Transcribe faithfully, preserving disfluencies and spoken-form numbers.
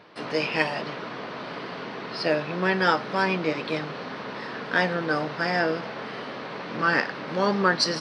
that they had. So you might not find it again. I don't know. I have my Walmart's is